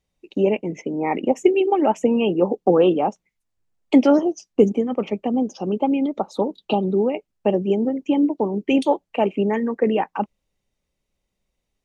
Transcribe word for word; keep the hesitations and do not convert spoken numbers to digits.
quiere enseñar y así mismo lo hacen ellos o ellas. Entonces te entiendo perfectamente. O sea, a mí también me pasó que anduve perdiendo el tiempo con un tipo que al final no quería